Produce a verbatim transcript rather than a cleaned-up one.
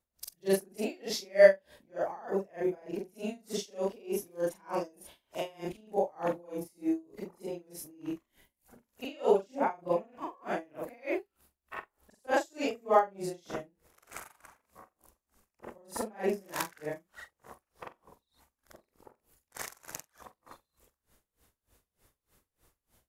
Just continue to share your art with everybody. Continue to showcase your talents, and people are going to continuously feel what you have going on, okay? Especially if you are a musician or somebody's an actor.